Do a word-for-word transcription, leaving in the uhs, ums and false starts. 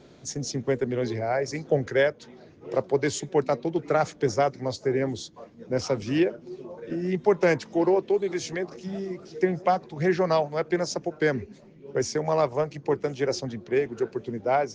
cento e cinquenta milhões de reais em concreto para poder suportar todo o tráfego pesado que nós teremos nessa via. E importante, coroa todo investimento que, que tem um impacto regional, não é apenas Sapopema. Vai ser uma alavanca importante de geração de emprego, de oportunidades.